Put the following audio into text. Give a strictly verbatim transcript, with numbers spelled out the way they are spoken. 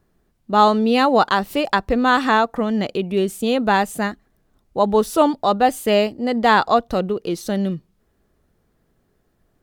Bawumia wɔ afe apem ahaakron na aduosia ebiasa wɔ bosom Ɔbɛsɛe ne da a ɔtɔ do ason mu.